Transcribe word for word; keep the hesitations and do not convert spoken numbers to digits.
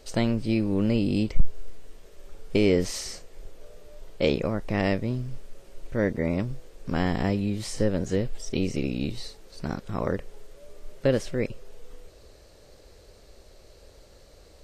things you will need is a archiving program. My I use seven zip. It's easy to use. It's not hard, but it's free.